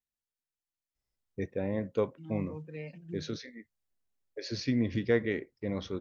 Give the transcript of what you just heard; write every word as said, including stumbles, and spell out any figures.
está en el top No uno. puedo creer. Eso, signi- eso significa que, que nosotros